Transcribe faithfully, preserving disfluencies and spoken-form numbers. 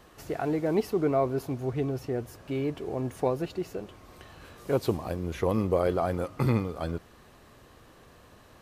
Dass die Anleger nicht so genau wissen, wohin es jetzt geht und vorsichtig sind? Ja, zum einen schon, weil eine, eine